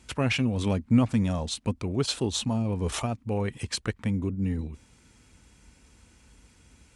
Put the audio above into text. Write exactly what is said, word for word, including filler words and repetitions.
expression was like nothing else but the wistful smile of a fat boy expecting good news.